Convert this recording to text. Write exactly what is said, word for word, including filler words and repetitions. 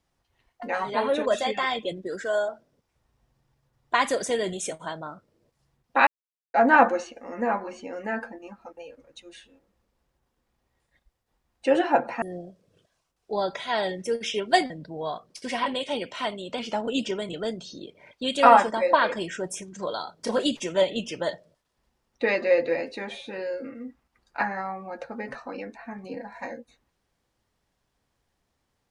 然后然后如果再大一点的，比如说八九岁的，你喜欢吗？八啊，那不行，那不行，那肯定很那个，就是就是很叛。嗯，我看就是问很多，就是还没开始叛逆，但是他会一直问你问题，因为这个时候他话可以说清楚了，就会一直问，一直问。对对对，就是，哎呀，我特别讨厌叛逆的孩子。